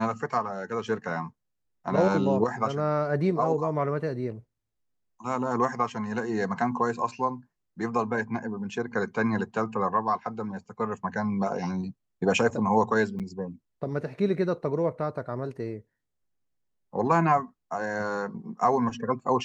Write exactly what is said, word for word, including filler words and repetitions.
انا لفيت على كذا شركه يعني. لا انا والله، الواحد ده عشان انا قديم اه قوي بقى، والله معلوماتي قديمه. لا لا، الواحد عشان يلاقي مكان كويس اصلا بيفضل بقى يتنقل من شركه للتانيه للتالته للرابعه لحد ما يستقر في مكان بقى يعني يبقى شايف ان هو كويس بالنسبه له. طب ما تحكي لي كده التجربه بتاعتك، عملت ايه؟ والله انا آه، اول ما اشتغلت في اول